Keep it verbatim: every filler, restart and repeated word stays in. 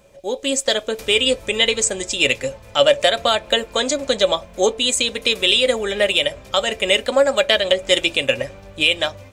OPS தரப்பு பெரிய பின்னடைவு சந்திச்சு இருக்கு. அவர் தரப்பு ஆட்கள் கொஞ்சம் கொஞ்சமா ஓபிஎஸ்ஐ விட்டு வெளியேற உள்ளனர் என அவருக்கு நெருக்கமான வட்டாரங்கள் தெரிவிக்கின்றன. ஏன்னா